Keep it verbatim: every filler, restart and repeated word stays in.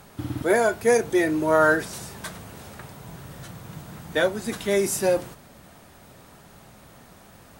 Well, it could have been worse. That was a case of